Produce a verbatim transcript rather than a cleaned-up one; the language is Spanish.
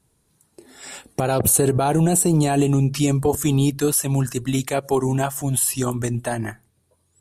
Para observar una señal en un tiempo finito se multiplica por una función ventana.